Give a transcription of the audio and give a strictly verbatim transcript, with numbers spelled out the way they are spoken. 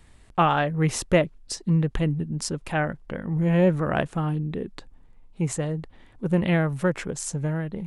I respect independence of character wherever I find it, he said, with an air of virtuous severity.